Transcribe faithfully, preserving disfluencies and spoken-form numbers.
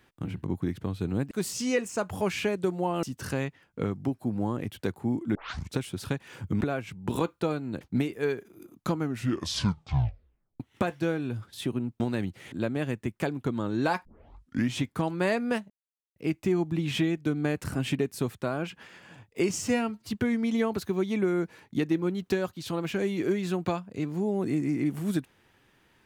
J'ai pas beaucoup d'expérience à Noël. Que si elle s'approchait de moi, elle citerait euh, beaucoup moins. Et tout à coup, le stage, ce serait une plage bretonne. Mais euh, quand même, je paddle sur une... mon ami. La mer était calme comme un lac. J'ai quand même été obligé de mettre un gilet de sauvetage. Et c'est un petit peu humiliant parce que vous voyez, le... il y a des moniteurs qui sont là, machin, et eux, ils n'ont pas. Et vous, et, et vous êtes...